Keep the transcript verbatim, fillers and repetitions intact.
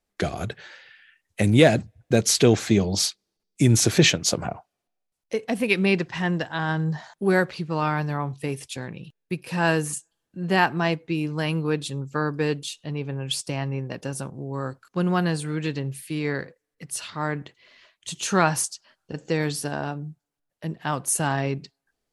God. And yet that still feels insufficient somehow. I think it may depend on where people are in their own faith journey, because that might be language and verbiage and even understanding that doesn't work. When one is rooted in fear, it's hard to trust that there's um, an outside